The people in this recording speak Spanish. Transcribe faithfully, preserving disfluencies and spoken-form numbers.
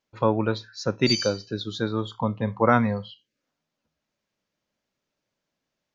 fábulas satíricas de sucesos contemporáneos.